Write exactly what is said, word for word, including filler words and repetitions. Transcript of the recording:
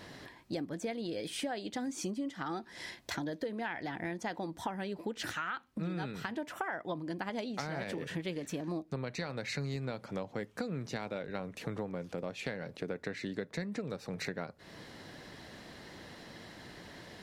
眼部间里需要一张行军床，躺着对面，两人再给我们泡上一壶茶，你呢盘着串儿，我们跟大家一起来主持这个节目。哎、那么这样的声音呢，可能会更加的让听众们得到渲染，觉得这是一个真正的松弛感。